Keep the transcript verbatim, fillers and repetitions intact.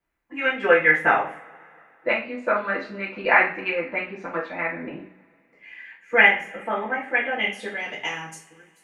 You enjoyed yourself. Thank you so much, Nikki. I did. Thank you so much for having me. Friends, follow my friend on Instagram at